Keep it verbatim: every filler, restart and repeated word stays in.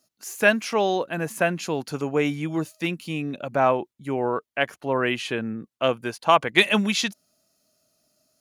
central and essential to the way you were thinking about your exploration of this topic. And we should